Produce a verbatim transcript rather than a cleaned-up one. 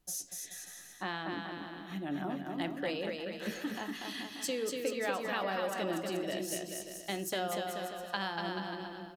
um, I don't know, and I prayed to figure out how I was going to do this. And so um,